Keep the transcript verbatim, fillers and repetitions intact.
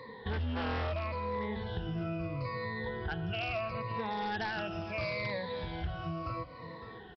I miss you. I never thought I'd care.